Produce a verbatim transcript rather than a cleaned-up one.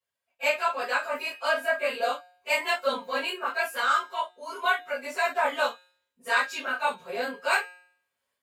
एका पदा खातीर अर्ज केल्लो तेन्ना कंपनीन म्हाका सामको उर्मट प्रतिसाद धाडलो, जाची म्हाका भयंकर